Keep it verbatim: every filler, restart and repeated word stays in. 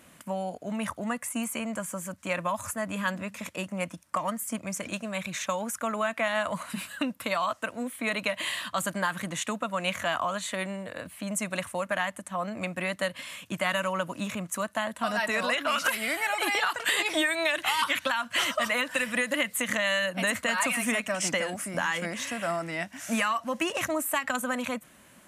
die um mich herum waren. Also die Erwachsenen, die haben wirklich irgendwie die ganze Zeit müssen irgendwelche Shows schauen und Theateraufführungen. Also dann einfach in der Stube, wo ich alles schön fein säuberlich vorbereitet habe. Mein Bruder in der Rolle, die ich ihm zuteilt habe, oh, natürlich. Ist er jünger oder älter? Ja, jünger. Ah. Ich glaube, ein älterer Bruder hat sich äh, nicht zur Verfügung gestellt. Nein. Da nie. Ja, wobei ich muss sagen, also wenn ich jetzt